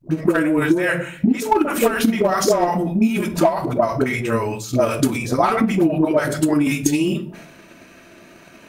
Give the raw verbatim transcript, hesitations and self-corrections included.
credit where it's there. He's one of the first people I saw who even talked about Pedro's uh, tweets. A lot of people will go back to twenty eighteen